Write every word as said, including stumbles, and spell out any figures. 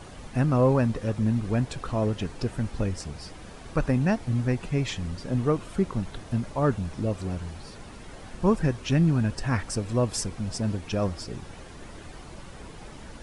M O and Edmund went to college at different places, but they met in vacations and wrote frequent and ardent love letters. Both had genuine attacks of love sickness and of jealousy.